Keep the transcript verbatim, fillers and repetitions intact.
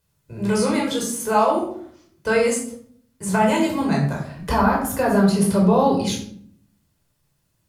rozumiem, że slow to jest zwalnianie w momentach. Tak, zgadzam się z tobą, iż